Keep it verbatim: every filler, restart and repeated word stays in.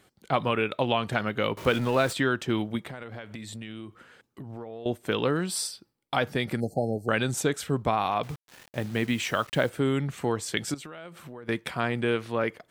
outmoded a long time ago. But in the last year or two, we kind of have these new role fillers, I think, in the form of Ren and Six for Bob and maybe Shark Typhoon for Sphinx's Rev, where they kind of like,